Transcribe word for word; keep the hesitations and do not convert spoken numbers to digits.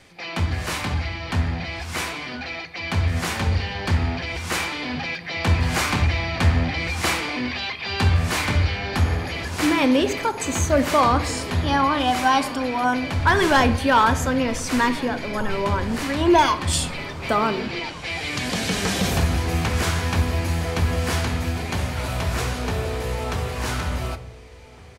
Man, these cuts are so fast. Yeah, whatever, I still won. Only by just, I'm gonna smash you at the one oh one. Rematch. Done.